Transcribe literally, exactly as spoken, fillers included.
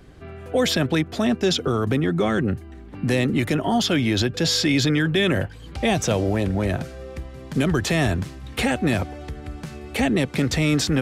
Or simply plant this herb in your garden. Then you can also use it to season your dinner. It's a win-win. Number ten. Catnip. Catnip contains